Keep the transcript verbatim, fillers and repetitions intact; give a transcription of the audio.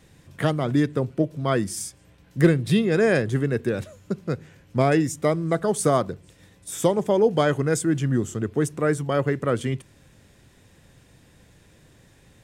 canaleta um pouco mais grandinha, né, Divino Eterno? Mas está na calçada. Só não falou o bairro, né, seu Edmilson? Depois traz o bairro aí pra gente.